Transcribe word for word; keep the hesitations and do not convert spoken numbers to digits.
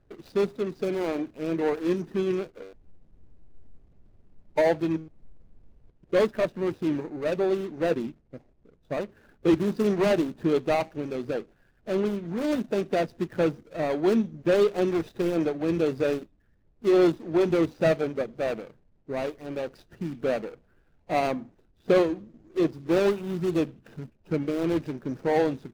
System Center and, and or Intune involved in, those customers seem readily ready, sorry, they do seem ready to adopt Windows eight. And we really think that's because uh, when they understand that Windows eight is Windows seven but better, right, and X P better. Um, so it's very easy to, to manage and control and